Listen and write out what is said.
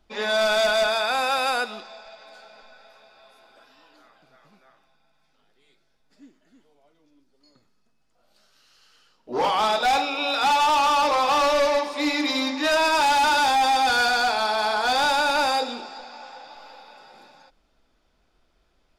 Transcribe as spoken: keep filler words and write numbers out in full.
رجال وعلى الأعراف رجال